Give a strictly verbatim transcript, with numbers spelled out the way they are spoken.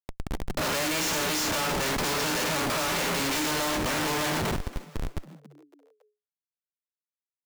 Many service staff reported that her car had been driven off by a woman.